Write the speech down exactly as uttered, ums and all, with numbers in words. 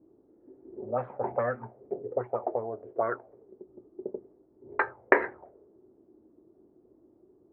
And that's for starting. You push that forward to start.